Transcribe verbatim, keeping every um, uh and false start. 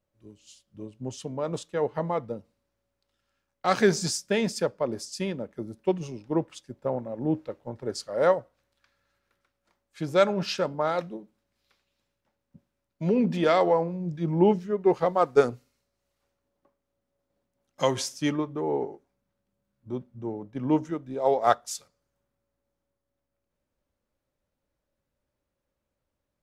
dos, dos muçulmanos, que é o Ramadã. A resistência palestina, quer dizer, todos os grupos que estão na luta contra Israel, fizeram um chamado mundial a um dilúvio do Ramadã, ao estilo do, do, do dilúvio de Al-Aqsa.